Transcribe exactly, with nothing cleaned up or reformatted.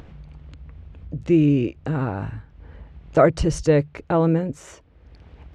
the uh, the artistic elements,